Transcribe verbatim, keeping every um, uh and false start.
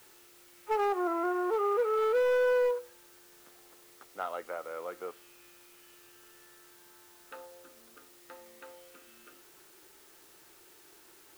Not like that, though, like this.